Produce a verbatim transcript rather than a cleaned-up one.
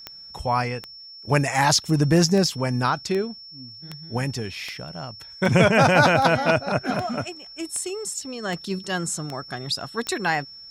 quiet, when to ask for the business, when not to, mm-hmm. when to shut up. Well, it, it seems to me like you've done some work on yourself. Richard and I have